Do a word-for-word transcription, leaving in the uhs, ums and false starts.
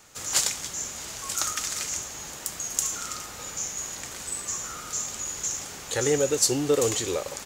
කැලේ මැද සුන්දර ඔන්චිල්ලාව.